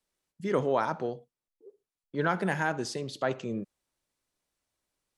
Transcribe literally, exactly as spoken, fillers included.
If you eat a whole apple, you're not going to have the same spiking